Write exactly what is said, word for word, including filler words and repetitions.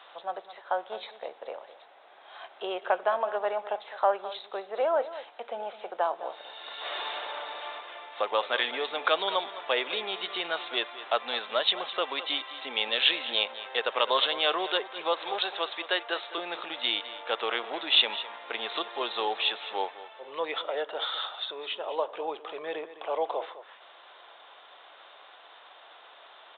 Должна быть психологическая зрелость. И когда мы говорим про психологическую зрелость, это не всегда возраст. Согласно религиозным канонам, появление детей на свет – одно из значимых событий семейной жизни. Это продолжение рода и возможность воспитать достойных людей, которые в будущем принесут пользу обществу. В многих аятах Всевышний Аллах приводит примеры пророков.